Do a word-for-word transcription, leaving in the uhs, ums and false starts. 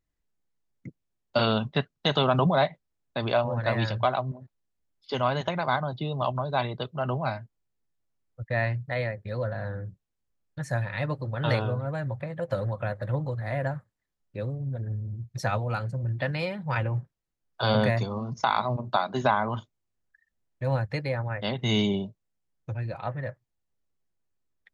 Ờ, thế, thế tôi đoán đúng rồi đấy. Tại vì ông, Ồ đây tại vì là, chẳng qua là ông chưa nói danh sách đáp án thôi, chứ mà ông nói ra thì tôi cũng đoán đúng à. ok, đây là kiểu gọi là nó sợ hãi vô cùng mãnh liệt luôn Ờ, đối với một cái đối tượng hoặc là tình huống cụ thể rồi đó, kiểu mình sợ một lần xong mình tránh né hoài luôn. Ok, ờ kiểu xạ không tản tới già luôn. đúng rồi, tiếp đi ông ơi, Thế thì tôi phải gõ mới được.